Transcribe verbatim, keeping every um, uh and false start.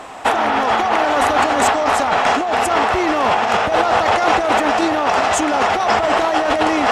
Come nella stagione scorsa, lo zampino dell'attaccante argentino sulla Coppa Italia dell'Inter.